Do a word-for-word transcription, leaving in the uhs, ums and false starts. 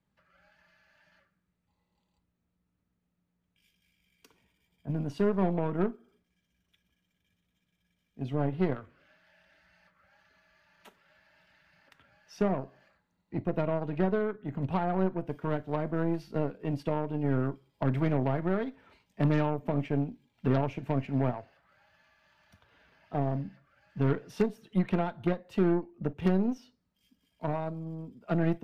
And then the servo motor is right here. So you put that all together, you compile it with the correct libraries uh, installed in your Arduino library, and they all function, they all should function well. Um, there, since you cannot get to the pins on underneath the